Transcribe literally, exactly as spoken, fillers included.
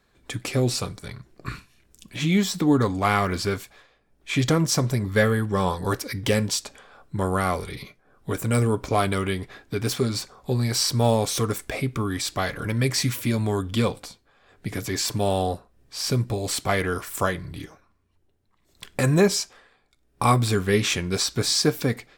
to kill something. She uses the word aloud as if she's done something very wrong or it's against morality, with another reply noting that this was only a small sort of papery spider, and it makes you feel more guilt because a small, simple spider frightened you. And this observation, the specific